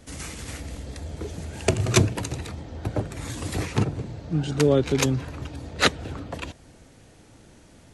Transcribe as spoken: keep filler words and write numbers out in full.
Джи ди Лайт один.